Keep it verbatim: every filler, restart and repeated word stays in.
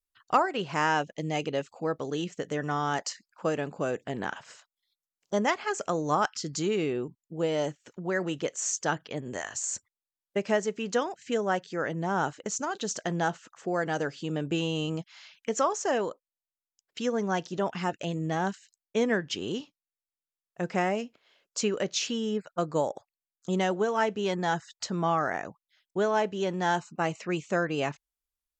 already have a negative core belief that they're not, quote unquote, enough. And that has a lot to do with where we get stuck in this. Because if you don't feel like you're enough, it's not just enough for another human being. It's also feeling like you don't have enough energy, okay, to achieve a goal. You know, will I be enough tomorrow? Will I be enough by three thirty after?